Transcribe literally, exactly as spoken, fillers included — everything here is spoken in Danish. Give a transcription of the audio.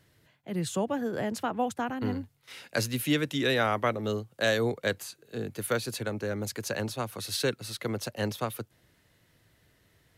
Er det sårbarhed af ansvar? Hvor starter han mm. henne? Altså de fire værdier, jeg arbejder med, er jo, at øh, det første, jeg taler om, det er, at man skal tage ansvar for sig selv, og så skal man tage ansvar for